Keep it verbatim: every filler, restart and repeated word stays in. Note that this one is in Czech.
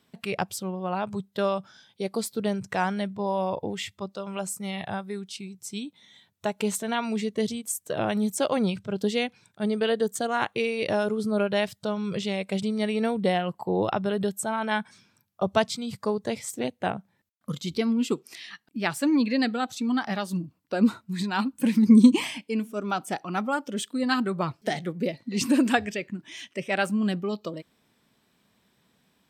taky absolvovala, buď to jako studentka, nebo už potom vlastně vyučující, tak jestli nám můžete říct něco o nich, protože oni byli docela i různorodé v tom, že každý měl jinou délku a byli docela na opačných koutech světa. Určitě můžu. Já jsem nikdy nebyla přímo na Erasmu. To je možná první informace. Ona byla trošku jiná doba v té době, když to tak řeknu. Těch Erasmů nebylo tolik.